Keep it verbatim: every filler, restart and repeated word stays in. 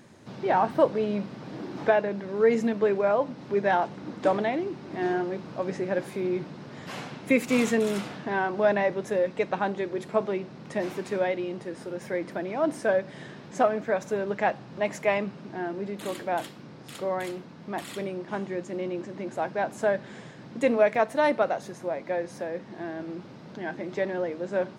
Yeah, I thought we batted reasonably well without dominating. Um, we obviously had a few fifties and um, weren't able to get the one hundred, which probably turns the two eighty into sort of three twenty odd. So something for us to look at next game. Um, we do talk about scoring, match-winning hundreds and innings and things like that. So it didn't work out today, but that's just the way it goes. So um, you know, I think generally it was a